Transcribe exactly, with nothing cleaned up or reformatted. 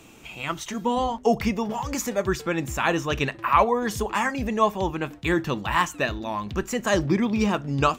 Hamster ball? Okay, the longest I've ever spent inside is like an hour, so I don't even know if I'll have enough air to last that long. But since I literally have nothing